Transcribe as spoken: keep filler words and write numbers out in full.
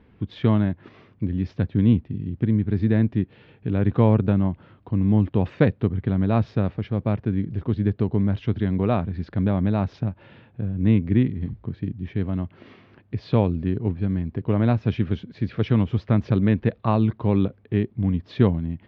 Costituzione degli Stati Uniti. I primi presidenti la ricordano con molto affetto perché la melassa faceva parte di, del cosiddetto commercio triangolare, si scambiava melassa eh, negri, così dicevano, e soldi ovviamente. Con la melassa ci, si facevano sostanzialmente alcol e munizioni.